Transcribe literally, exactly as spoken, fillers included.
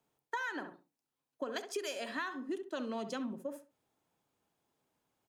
tanam ko lacciri e haa hirtonno jamma fof